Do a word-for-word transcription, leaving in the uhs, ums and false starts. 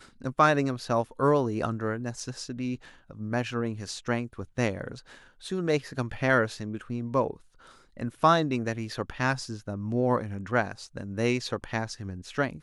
and finding himself early under a necessity of measuring his strength with theirs, soon makes a comparison between both, and finding that he surpasses them more in address than they surpass him in strength,